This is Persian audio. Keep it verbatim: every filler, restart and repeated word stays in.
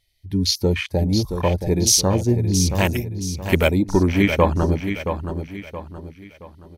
دوست داشتنی و خاطره ساز میهن که برای پروژه شاهنامه